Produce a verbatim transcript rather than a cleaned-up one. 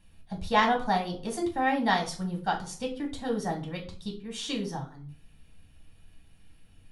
A piano playing isn't very nice when you've got to stick your toes under it to keep your shoes on.